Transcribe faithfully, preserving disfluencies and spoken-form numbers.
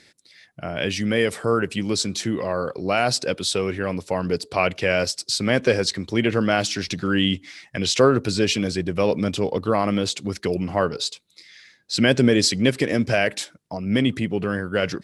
Uh, as you may have heard, if you listened to our last episode here on the Farm Bits podcast, Samantha has completed her master's degree and has started a position as a developmental agronomist with Golden Harvest. Samantha made a significant impact on many people during her graduate